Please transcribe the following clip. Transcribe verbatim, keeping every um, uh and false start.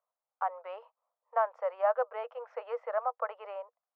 அன்பே, நான் சரியாக பிரேக்கிங் செய்ய சிரமப்படுகிறேன்.